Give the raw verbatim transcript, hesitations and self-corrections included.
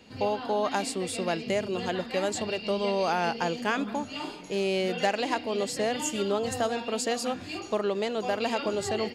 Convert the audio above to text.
Poco a sus subalternos, a los que van sobre todo a, al campo, eh, darles a conocer, si no han estado en proceso, por lo menos darles a conocer un